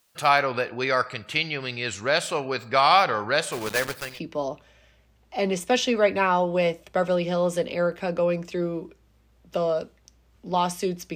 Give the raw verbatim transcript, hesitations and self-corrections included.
title that we are continuing is Wrestle with God or Wrestle with Everything. People, and especially right now with Beverly Hills and Erica going through the lawsuits